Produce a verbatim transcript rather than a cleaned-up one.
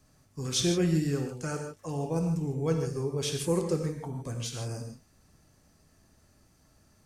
La seva lleialtat al bàndol guanyador va ser fortament compensada.